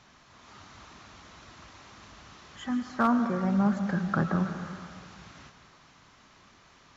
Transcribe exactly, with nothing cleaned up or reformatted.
шансон девяностых годов